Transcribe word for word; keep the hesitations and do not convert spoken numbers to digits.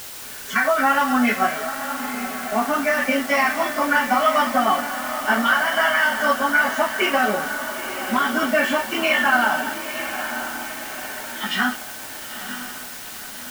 ছাগল ধরা মনে করে। প্রথমে কিন্তু এখন তোমরা দলবদ্ধ হও, আর মারা যারা আছো তোমরা শক্তি ধরো, মা দুর্গার শক্তি নিয়ে দাঁড়াও।